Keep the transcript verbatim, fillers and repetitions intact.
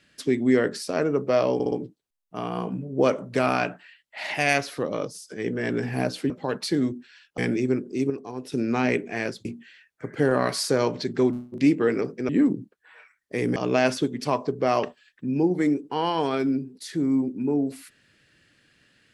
week, we are excited about um, what God has for us. Amen. It has for part two. And even, even on tonight, as we prepare ourselves to go deeper in, in you. Amen. Uh, last week, we talked about moving on to move